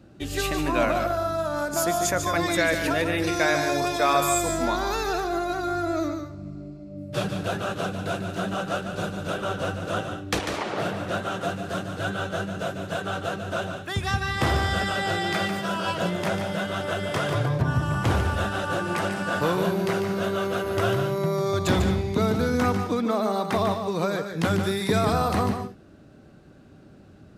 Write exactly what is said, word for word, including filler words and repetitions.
छिंदगढ़ शिक्षक पंचायत नगरीय निकाय मोर्चा सुकमा। जंगल अपना बाप है, नदिया हम